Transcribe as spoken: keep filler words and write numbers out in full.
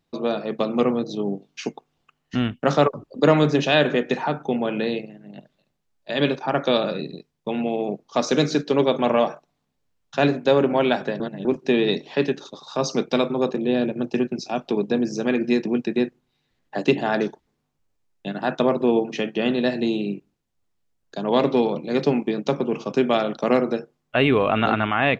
بقى هيبقى البيراميدز وشكرا. امم. في الاخر بيراميدز مش عارف هي بتتحكم ولا ايه يعني، عملت حركه، هم خاسرين ست نقط مره واحده، خلت الدوري مولع تاني. انا قلت حته خصم الثلاث نقط اللي هي لما انت جيت انسحبت قدام الزمالك ديت، قلت ديت هتنهي عليكم يعني. حتى برضو مشجعين الاهلي كانوا برضو لقيتهم بينتقدوا الخطيب على القرار ده. ايوه، انا انا معاك.